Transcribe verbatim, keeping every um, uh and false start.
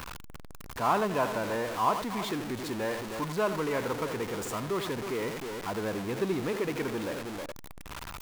காலங்காத்தால artificial பிட்ச்ல futsal விளையாடுறப்ப கிடைக்கிற சந்தோஷம் இருக்கே, அது வேற எதுலயுமே கிடைக்கிறது இல்ல.